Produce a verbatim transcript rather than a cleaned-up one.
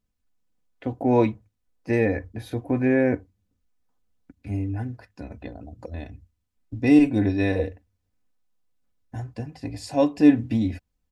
とこ行って、で、そこで、えー、何食ったんだっけな、なんかね、ベーグルで、なんて、なんて言うんだっけ、サルテルビーフ。